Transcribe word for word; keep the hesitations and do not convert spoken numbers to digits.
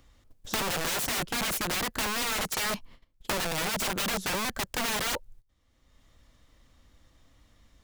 இந்த மாசம் அக்யூரசி வேற கம்மியாயிடுச்சே. இந்த மேனேஜர் வேற என்ன கத்துவாரோ.